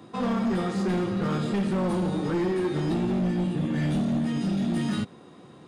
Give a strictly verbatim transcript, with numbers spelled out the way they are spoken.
Love yourself, 'cause she's always a woman to me.